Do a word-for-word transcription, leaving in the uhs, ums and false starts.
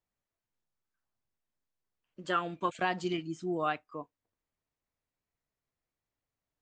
Già un po' fragile di suo, ecco.